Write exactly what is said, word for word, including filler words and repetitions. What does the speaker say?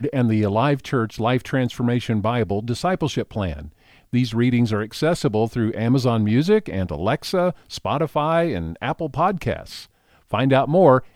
and the Alive Church Life Transformation Bible Discipleship Plan. These readings are accessible through Amazon Music and Alexa, Spotify, and Apple Podcasts. Find out more